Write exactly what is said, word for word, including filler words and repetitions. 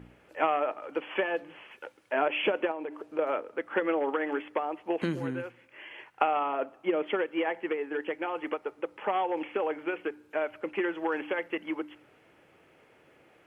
uh, the feds uh, shut down the, the the criminal ring responsible for mm-hmm. this. Uh, you know, sort of deactivated their technology, but the, the problem still existed. Uh, if computers were infected, you would